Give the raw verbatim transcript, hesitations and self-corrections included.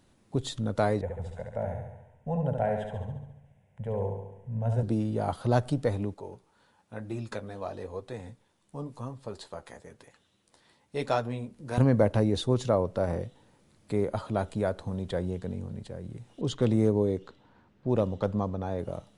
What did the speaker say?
कुछ नताइज हासिल करता है, उन नताइज को हम जो मजहबी या अखलाकी पहलू को डील करने वाले होते हैं उनको हम फ़लसफ़ा कह देते हैं। एक आदमी घर में बैठा ये सोच रहा होता है कि अखलाकियात होनी चाहिए कि नहीं होनी चाहिए, उसके लिए वो एक पूरा मुकदमा बनाएगा,